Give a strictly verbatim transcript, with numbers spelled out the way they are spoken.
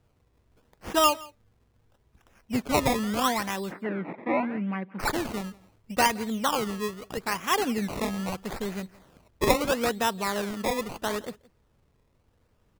So, because I know and I was very strong in my precision, that didn't bother me. If I hadn't been strong in my precision, I would have let that bother me, and I would have started